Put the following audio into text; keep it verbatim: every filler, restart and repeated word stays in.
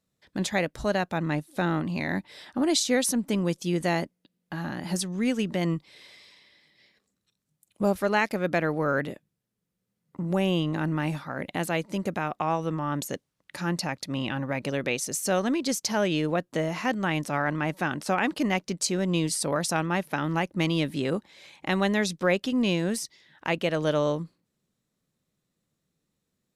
I'm going to try to pull it up on my phone here. I want to share something with you that uh, has really been, well, for lack of a better word, weighing on my heart as I think about all the moms that contact me on a regular basis. So let me just tell you what the headlines are on my phone. So I'm connected to a news source on my phone, like many of you. And when there's breaking news, I get a little